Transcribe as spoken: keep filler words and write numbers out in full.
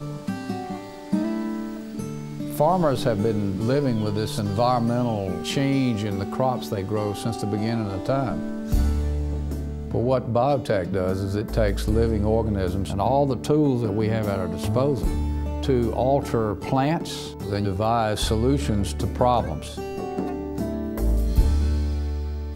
Farmers have been living with this environmental change in the crops they grow since the beginning of time. But what biotech does is it takes living organisms and all the tools that we have at our disposal to alter plants and devise solutions to problems.